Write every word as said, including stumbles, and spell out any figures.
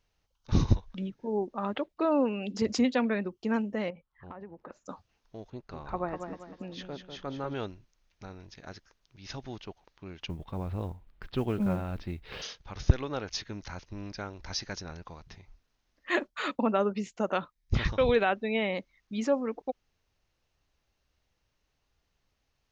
미국, 아, 조금 지- 진입장벽이 높긴 한데, 어, 아직 못 갔어. 어, 그러니까 가봐야지. 응, 시간 시간 나면 나는 이제 아직 미서부 쪽을 좀 못 가봐서 그쪽을 응. 가지 바르셀로나를 지금 당장 다시 가진 않을 것 같아. 어, 나도 비슷하다. 그럼 우리 나중에 미서부를 꼭